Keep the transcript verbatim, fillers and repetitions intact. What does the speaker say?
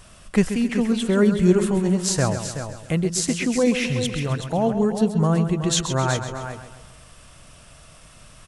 Cathedral is very beautiful in itself, and its situation is beyond all words of mine to describe.